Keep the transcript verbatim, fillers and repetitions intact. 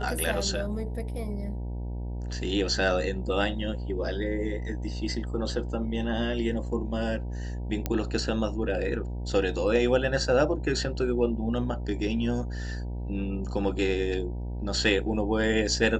Ah, claro, o Quizás sea, no muy pequeña. sí, o sea, en dos años igual es, es difícil conocer también a alguien o formar vínculos que sean más duraderos. Sobre todo es igual en esa edad porque siento que cuando uno es más pequeño, mm, como que, no sé, uno puede ser